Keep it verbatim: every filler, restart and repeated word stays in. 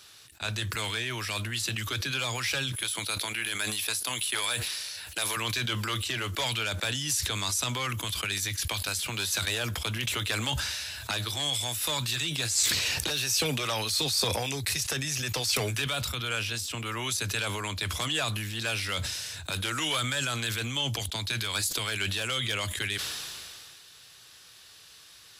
À déplorer, aujourd'hui, c'est du côté de La Rochelle que sont attendus les manifestants qui auraient la volonté de bloquer le port de la Palisse comme un symbole contre les exportations de céréales produites localement à grand renfort d'irrigation. La gestion de la ressource en eau cristallise les tensions. Débattre de la gestion de l'eau, c'était la volonté première du village de l'eau à Mel, un événement pour tenter de restaurer le dialogue alors que les